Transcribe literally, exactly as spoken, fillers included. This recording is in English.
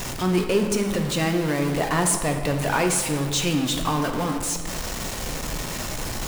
On the eighteenth of January, the aspect of the ice field changed all at once.